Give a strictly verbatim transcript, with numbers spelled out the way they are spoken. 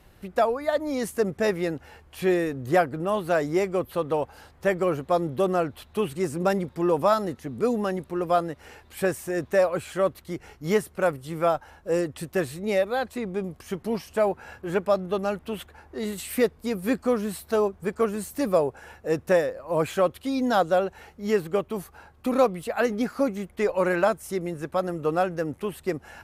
szpitalu. Ja nie jestem pewien, czy diagnoza jego co do tego, że pan Donald Tusk jest manipulowany, czy był manipulowany przez te ośrodki, jest prawdziwa, czy też nie. Raczej bym przypuszczał, że pan Donald Tusk świetnie wykorzystywał te ośrodki i nadal jest gotów tu robić. Ale nie chodzi tutaj o relacje między panem Donaldem Tuskiem